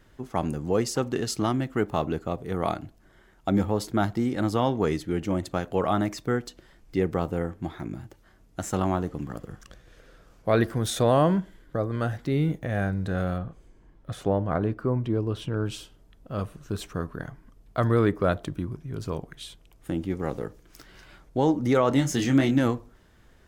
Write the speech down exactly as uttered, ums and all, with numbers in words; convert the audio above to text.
from the Voice of the Islamic Republic of Iran. I'm your host Mahdi, and as always we are joined by Quran expert, dear brother Muhammad. Assalamu alaikum, brother. Wa alaikum assalam, brother Mahdi, and uh, assalamu alaikum, dear listeners of this program. I'm really glad to be with you as always. Thank you, brother. Well, dear audience, as you may know,